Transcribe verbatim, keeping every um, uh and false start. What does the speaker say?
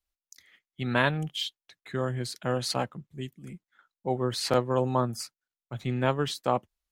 He managed to cure his R S I completely over several months, but he never stopped